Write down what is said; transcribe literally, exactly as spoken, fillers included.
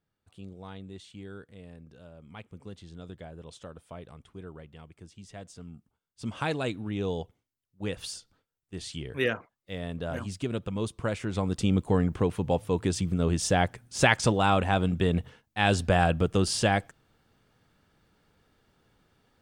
line this year, and uh, Mike McGlinchey is another guy that'll start a fight on Twitter right now because he's had some some highlight reel whiffs this year. Yeah. And uh, yeah. he's given up the most pressures on the team according to Pro Football Focus, even though his sack sacks allowed haven't been as bad, but those sack